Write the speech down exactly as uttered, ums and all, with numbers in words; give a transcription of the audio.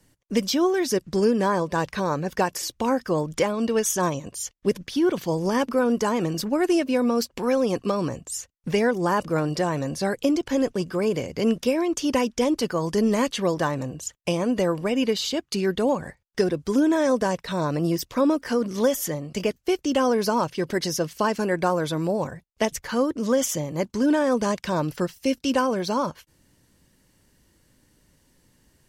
The jewelers at Blue Nile dot com have got sparkle down to a science with beautiful lab-grown diamonds worthy of your most brilliant moments. Their lab-grown diamonds are independently graded and guaranteed identical to natural diamonds, and they're ready to ship to your door. Go to Blue Nile dot com and use promo code LISTEN to get fifty dollars off your purchase of five hundred dollars or more. That's code LISTEN at Blue Nile dot com for fifty dollars off.